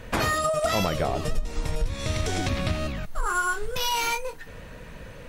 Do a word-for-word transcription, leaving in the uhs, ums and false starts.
Oh my god. Aw, man.